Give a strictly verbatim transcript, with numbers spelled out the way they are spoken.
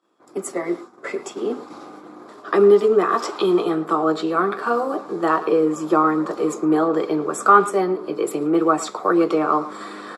It's very pretty. I'm knitting that in Anthology Yarn Co. That is yarn that is milled in Wisconsin. It is a Midwest Corriedale